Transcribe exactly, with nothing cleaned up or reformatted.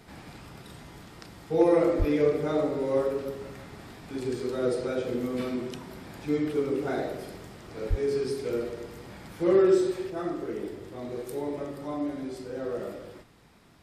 For the Ocala Board, this is a very special moment due to the fact that this is the first country from the former communist era